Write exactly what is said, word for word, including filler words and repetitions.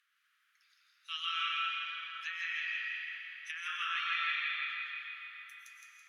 Hello there. How are you?